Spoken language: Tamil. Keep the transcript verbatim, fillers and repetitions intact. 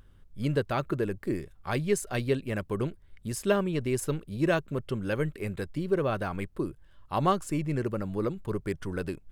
இந்த தாக்குதலுக்கு ஐஎஸ்ஐஎல் எனப்படும் இஸ்லாமிய தேசம் ஈராக் மற்றும் லெவன்ட் என்ற தீவிரவாத அமைப்பு அமாக் செய்தி நிறுவனம் மூலம் பொறுப்பேற்றுள்ளது.